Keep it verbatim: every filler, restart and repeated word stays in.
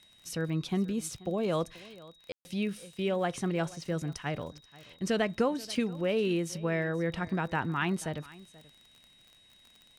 serving can be spoiled if you feel like somebody else feels entitled. And so that goes two ways, where we were talking about that mindset of